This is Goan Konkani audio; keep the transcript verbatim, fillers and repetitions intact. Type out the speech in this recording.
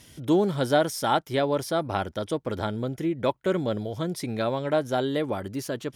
दोन हजार सात ह्या वर्सा भारताचो प्रधानमंत्री डॉ मनमोहन सिंगावांगडा जाल्ले वाडदिसाचे